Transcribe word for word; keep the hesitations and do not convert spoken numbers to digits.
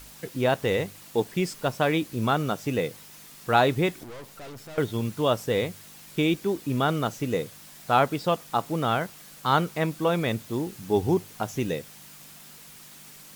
ইয়াতে অফিচ কাছাৰী ইমান নাছিলে, প্ৰাইভেট ৱৰ্ক কালচাৰ যোনটো আছে সেইটো ইমান নাছিলে, তাৰপিছত আপোনাৰ আনএমপ্লয়মেণ্টটো বহুত আছিলে।